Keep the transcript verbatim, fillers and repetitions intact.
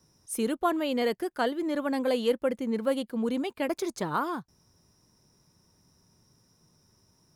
சிறுபான்மையினருக்கு கல்வி நிறுவனங்களை ஏற்படுத்தி நிர்வகிக்கும் உரிமை கிடைச்சிடுச்சா?